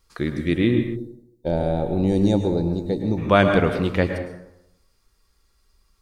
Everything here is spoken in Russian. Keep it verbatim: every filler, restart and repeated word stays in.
двери, у нее не было никаких, ну, бамперов никаких.